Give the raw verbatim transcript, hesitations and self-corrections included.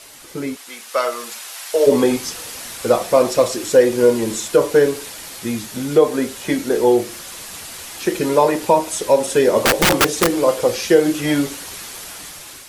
completely bone all meat with that fantastic sage and onion stuffing. These lovely cute little chicken lollipops. Obviously I've got one missing like I showed you